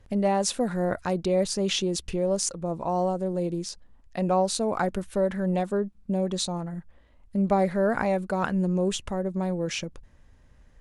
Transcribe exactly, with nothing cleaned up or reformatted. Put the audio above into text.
And as for her, I dare say she is peerless above all other ladies, and also I preferred her never no dishonour, and by her I have gotten the most part of my worship.